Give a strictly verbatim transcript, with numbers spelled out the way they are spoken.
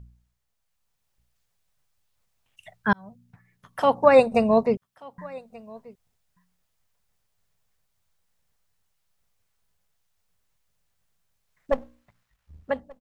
เอาเข้าวคั่วยังจะงกอีกเข้าวคั่วยังจะงกอีกมันมัน